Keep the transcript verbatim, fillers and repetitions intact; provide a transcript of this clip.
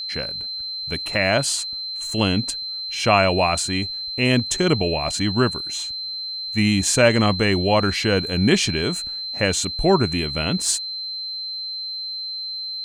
watershed, the Cass, Flint, Shiawassee, and Tittabawassee rivers. The Saginaw Bay Watershed Initiative has supported the events.